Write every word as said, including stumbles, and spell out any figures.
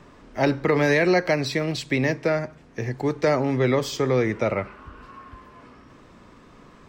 Al promediar la canción, Spinetta ejecuta un veloz solo de guitarra.